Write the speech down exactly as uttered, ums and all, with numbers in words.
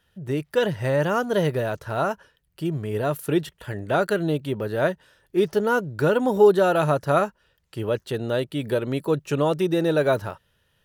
देखकर हैरान रह गया था कि मेरा फ़्रिज ठंडा करने की बजाय इतना गर्म हो जा रहा था कि वह चेन्नई की गर्मी को चुनौती देने लगा था।